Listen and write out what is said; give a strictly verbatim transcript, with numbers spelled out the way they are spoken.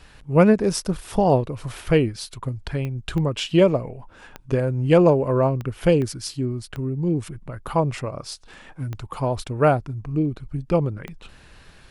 When it is the fault of a face to contain too much yellow, then yellow around the face is used to remove it by contrast and to cause the red and blue to predominate.